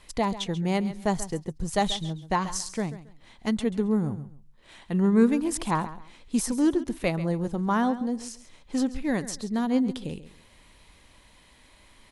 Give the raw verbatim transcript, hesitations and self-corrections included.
stature manifested the possession of vast strength, entered the room, and removing his cap, he saluted the family with a mildness his appearance did not indicate.